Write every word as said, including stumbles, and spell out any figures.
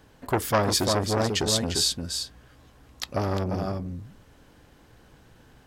sacrifices of righteousness, um, um,